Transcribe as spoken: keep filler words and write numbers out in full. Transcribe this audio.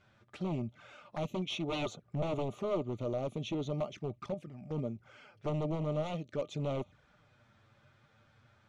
clean. I think she was moving forward with her life, and she was a much more confident woman than the woman I had got to know.